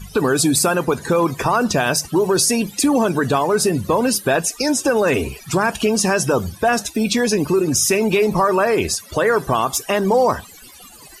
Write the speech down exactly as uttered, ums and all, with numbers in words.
Customers who sign up with code CONTEST will receive two hundred dollars in bonus bets instantly. DraftKings has the best features, including same-game parlays, player props, and more.